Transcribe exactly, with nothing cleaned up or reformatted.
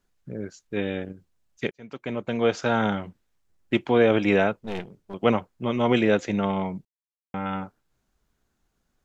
Este, sí, siento que no tengo ese tipo de habilidad, de- pues, bueno, no, no habilidad, sino